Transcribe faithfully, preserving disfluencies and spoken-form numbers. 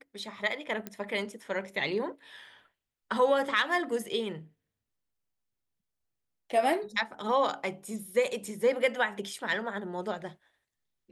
مش هحرق لك، انا كنت فاكره ان انت اتفرجتي عليهم. هو اتعمل جزئين. كمان. مش عارفه هو انت ازاي انت ازاي بجد ما عندكيش معلومه عن الموضوع ده.